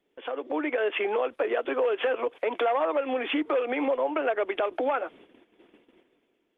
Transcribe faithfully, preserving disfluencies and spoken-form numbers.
Salud Pública designó al pediátrico del Cerro, enclavado en el municipio del mismo nombre en la capital cubana.